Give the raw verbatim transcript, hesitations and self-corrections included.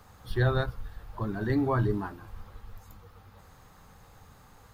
asociadas con la lengua alemana.